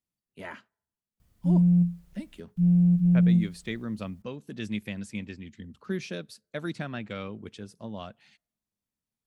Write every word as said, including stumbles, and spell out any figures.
Yeah. Oh, thank you. Pepe, you have staterooms on both the Disney Fantasy and Disney Dreams cruise ships. Every time I go, which is a lot,